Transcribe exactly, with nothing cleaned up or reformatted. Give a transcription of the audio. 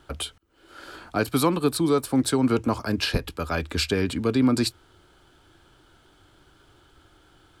Als besondere Zusatzfunktion wird noch ein Chat bereitgestellt, über den man sich